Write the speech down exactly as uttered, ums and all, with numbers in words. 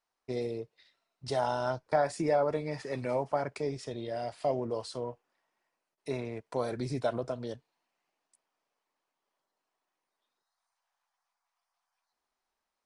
que ya casi abren es- el nuevo parque y sería fabuloso eh, poder visitarlo también.